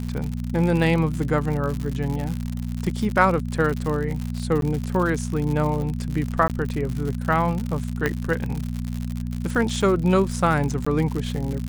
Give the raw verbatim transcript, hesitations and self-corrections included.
Washington, in the name of the governor of Virginia, to keep out of territory so notoriously known to be property of the Crown of Great Britain. The French showed no signs of relinquishing their